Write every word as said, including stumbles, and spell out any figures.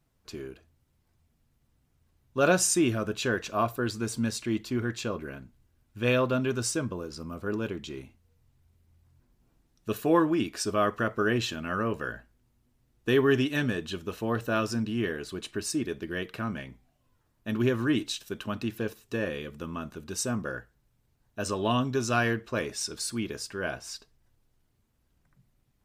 Let us see how the Church offers this mystery to her children, veiled under the symbolism of her liturgy. The four weeks of our preparation are over. They were the image of the four thousand years which preceded the Great Coming, and we have reached the twenty-fifth day of the month of December, as a long-desired place of sweetest rest.